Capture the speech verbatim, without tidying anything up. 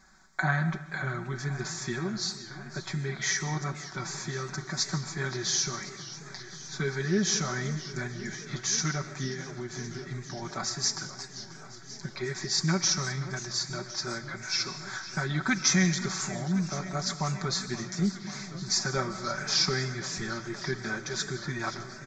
and uh, within the fields uh, to make sure that the field, the custom field is showing. So if it is showing, then you, it should appear within the import assistant. Okay, if it's not showing, then it's not uh, going to show. Now you could change the form, that, that's one possibility. Instead of uh, showing a field, you could uh, just go to the other